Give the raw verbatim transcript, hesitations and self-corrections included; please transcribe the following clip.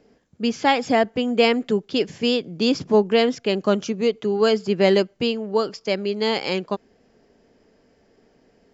besides helping them to keep fit these programmes can contribute towards developing work stamina and